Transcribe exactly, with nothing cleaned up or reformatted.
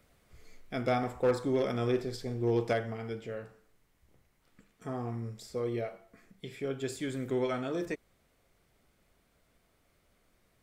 And then, of course, Google Analytics and Google Tag Manager. Um, so yeah, if you're just using Google Analytics,